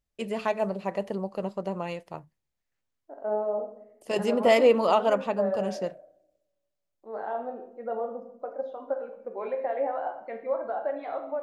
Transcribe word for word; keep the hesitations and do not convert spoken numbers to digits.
دي حاجة من الحاجات اللي ممكن اخدها معايا فعلا. آه، فدي انا برضو متهيألي مو- كنت اغرب حاجة ممكن آه، اشيلها. اعمل كده برضو. فاكره الشنطه اللي كنت بقول لك عليها بقى، كان في واحده تانية اكبر